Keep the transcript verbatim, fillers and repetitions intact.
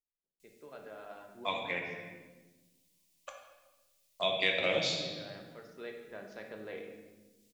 Itu ada dua. Oke. Okay. Oke, okay, terus? Ada yang first leg dan second leg.